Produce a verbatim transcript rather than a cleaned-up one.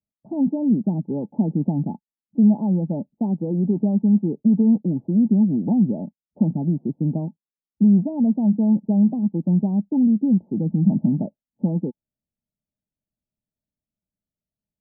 矿酸锂价格快速上涨，今年二月份价格一度飙升至一吨五十一点五万元，创下历史新高。锂价的上升将大幅增加动力电池的生产成本，从而给